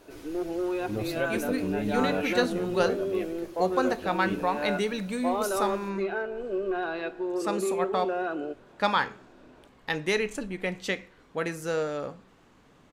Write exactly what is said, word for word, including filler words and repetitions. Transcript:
If we, you need to just Google, open the command prompt, and they will give you some some sort of command, and there itself you can check what is the